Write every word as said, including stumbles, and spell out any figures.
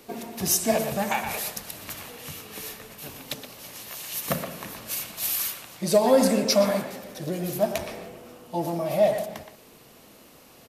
to step back. He's always going to try to bring it back over my head.